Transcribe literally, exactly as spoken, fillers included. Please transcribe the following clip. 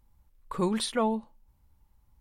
Coleslaw